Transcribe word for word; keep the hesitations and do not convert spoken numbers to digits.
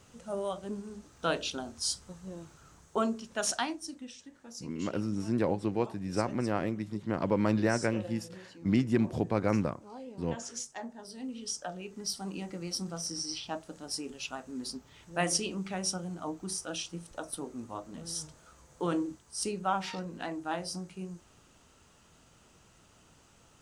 Bildhauerin Deutschlands. Ja. Und das einzige Stück, was sie geschrieben Also das sind ja auch so Worte, die sagt man ja eigentlich nicht mehr, aber mein Lehrgang hieß Medienpropaganda. So. Das ist ein persönliches Erlebnis von ihr gewesen, was sie sich hat für der Seele schreiben müssen, weil sie im Kaiserin-Augusta-Stift erzogen worden ist. Und sie war schon ein Waisenkind.